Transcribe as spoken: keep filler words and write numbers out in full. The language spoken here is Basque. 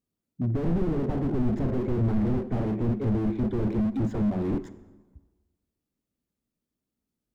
Berdin gertatuko litzateke magrebtarrekin edo egiptoekin izan balitz?